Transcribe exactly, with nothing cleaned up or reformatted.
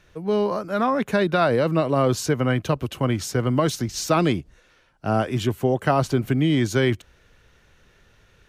Well, an okay day. Overnight low is seventeen, top of twenty-seven. Mostly sunny uh, is your forecast. And for New Year's Eve,